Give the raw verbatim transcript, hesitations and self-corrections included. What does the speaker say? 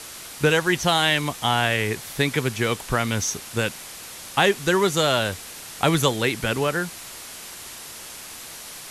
that every time I think of a joke premise that I there was a I was a late bedwetter.